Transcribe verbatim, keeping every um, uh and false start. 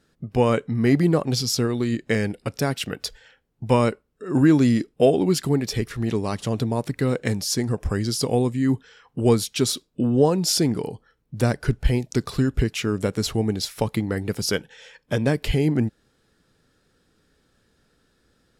but maybe not necessarily an attachment. But really, all it was going to take for me to latch onto Madoka and sing her praises to all of you was just one single that could paint the clear picture that this woman is fucking magnificent. And that came in